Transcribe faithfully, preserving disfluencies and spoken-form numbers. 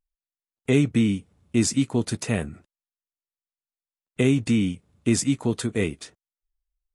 A B is equal to ten. A D is equal to eight.